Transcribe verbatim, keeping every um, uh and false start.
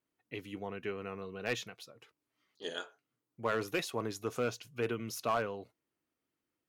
if you want to do an elimination episode. Yeah. Whereas this one is the first Vidum style